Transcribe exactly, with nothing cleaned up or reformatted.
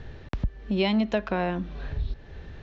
я не такая